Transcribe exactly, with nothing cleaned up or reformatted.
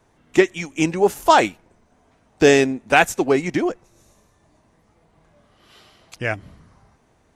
get you into a fight, then that's the way you do it. Yeah.